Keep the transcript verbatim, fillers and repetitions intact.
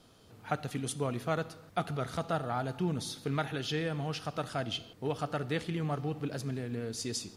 حتى في الأسبوع اللي فات أكبر خطر على تونس في المرحلة الجاية ما هوش خطر خارجي، هو خطر داخلي ومربوط بالأزمة السياسية.